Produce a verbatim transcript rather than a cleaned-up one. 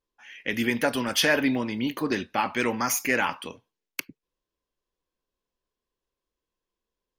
È diventato un acerrimo nemico del papero mascherato.